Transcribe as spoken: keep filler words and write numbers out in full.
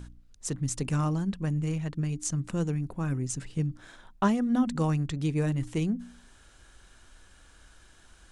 said Mister Garland, when they had made some further inquiries of him. "I am not going to give you anything."